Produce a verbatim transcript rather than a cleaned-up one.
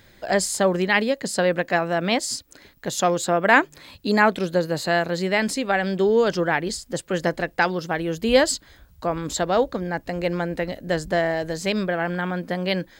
És l'ordinària, que es celebra cada mes, que es sol celebrar, i nosaltres des de la residència vàrem dur els horaris, després de tractar-los diversos dies, com sabeu, que hem anat tenint des de desembre, vam anar mantenint